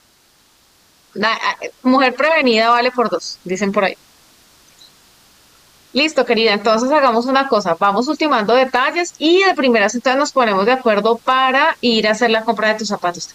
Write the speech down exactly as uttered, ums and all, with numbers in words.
Na- mujer prevenida vale por dos, dicen por ahí. Listo, querida. Entonces hagamos una cosa. Vamos ultimando detalles y de primeras entonces nos ponemos de acuerdo para ir a hacer la compra de tus zapatos.